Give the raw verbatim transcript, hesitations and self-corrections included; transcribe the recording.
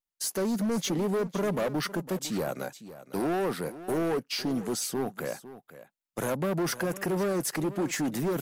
стоит молчаливая прабабушка Татьяна, тоже очень высокая. Прабабушка открывает скрипучую дверцу